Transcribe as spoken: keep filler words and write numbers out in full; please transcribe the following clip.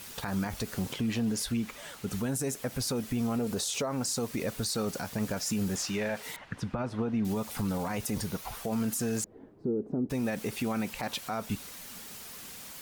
climactic conclusion this week, with Wednesday's episode being one of the strongest Sophie episodes I think I've seen this year. It's buzzworthy work from the writing to the performances, so it's something that if you want to catch up, you